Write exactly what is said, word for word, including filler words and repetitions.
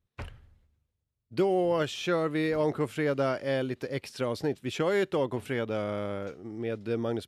Då kör vi A M K Fredag eh, lite extra avsnitt. Vi kör ju ett A M K Fredag med Magnus